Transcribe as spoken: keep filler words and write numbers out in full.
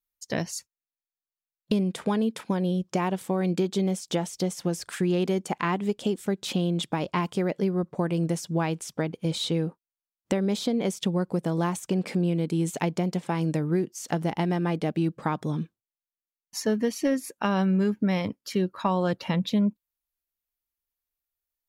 justice. In twenty twenty, Data for Indigenous Justice was created to advocate for change by accurately reporting this widespread issue. Their mission is to work with Alaskan communities identifying the roots of the M M I W problem. So this is a movement to call attention